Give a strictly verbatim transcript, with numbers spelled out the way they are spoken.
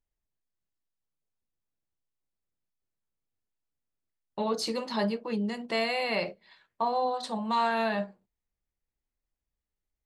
어, 지금 다니고 있는데, 어, 정말